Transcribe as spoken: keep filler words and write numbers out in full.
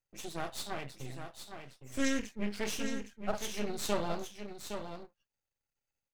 which is outside here. Outside here. Food, nutrition, food, oxygen, and so on. Oxygen and so on.